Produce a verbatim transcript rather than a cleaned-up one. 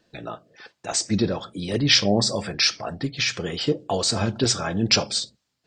Männer. Das bietet auch eher die Chance auf entspannte Gespräche außerhalb des reinen Jobs.